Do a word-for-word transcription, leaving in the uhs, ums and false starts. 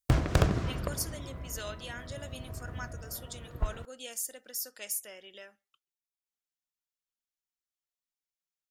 Nel corso degli episodi Angela viene informata dal suo ginecologo di essere pressoché sterile.